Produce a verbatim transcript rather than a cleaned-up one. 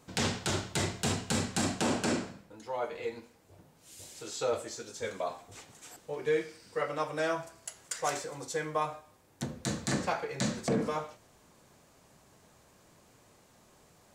and drive it in to the surface of the timber. What we do, grab another nail, place it on the timber, tap it into the timber,